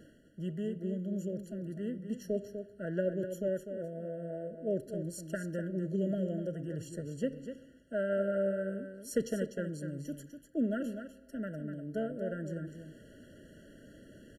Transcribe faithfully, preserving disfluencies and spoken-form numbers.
gibi, bulunduğumuz ortam gibi birçok e, laboratuvar e, ortamımız, kendilerini uygulama alanında da geliştirecek e, seçeneklerimiz mevcut. Bunlar temel anlamda öğrencilerin